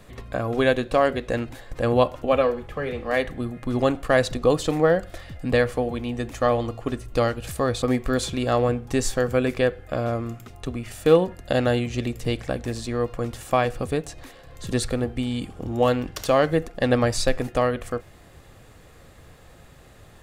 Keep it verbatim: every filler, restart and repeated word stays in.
uh, without a target, then then what what are we trading, right? We we want price to go somewhere, and therefore we need to draw on liquidity target first. For me personally, I want this fair value gap um, to be filled, and I usually take like the zero point five of it. So this is gonna be one target, and then my second target for